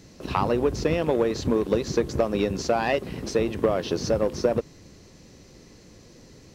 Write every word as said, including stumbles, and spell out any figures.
Hollywood Sam away smoothly, sixth on the inside. Sagebrush has settled seventh.